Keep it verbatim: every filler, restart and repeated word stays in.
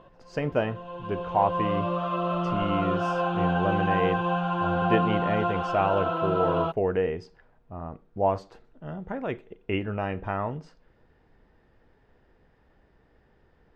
Same thing, did coffee, teas, you know, lemonade, uh, didn't eat anything solid for four days. Um, lost uh, probably like eight or nine pounds.